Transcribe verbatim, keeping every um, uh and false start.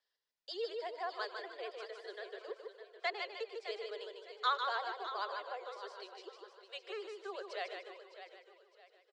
ఈ విధంగా మంత్రం నేర్చిన సునందుడు తన ఇంటికి చేరుకుని ఆ కాలపు మామిడి పళ్ళు సృష్టించి విక్రయిస్తూ వచ్చాడు.